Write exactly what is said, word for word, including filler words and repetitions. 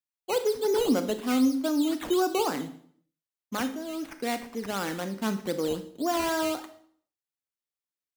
What is the name of the town from which you were born? Marco scratched his arm uncomfortably. Well,